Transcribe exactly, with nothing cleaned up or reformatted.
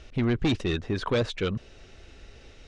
He repeated his question.